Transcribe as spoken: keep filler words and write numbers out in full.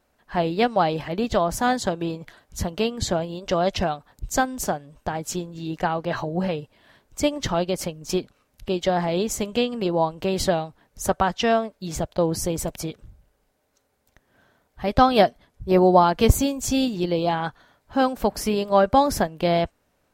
係因為喺呢座山上面曾經上演咗一場真神大戰異教嘅好戲，精彩嘅情節記載喺聖經列王記上十八章二十到四十節。喺當日，耶和華嘅先知以利亞向服侍外邦神嘅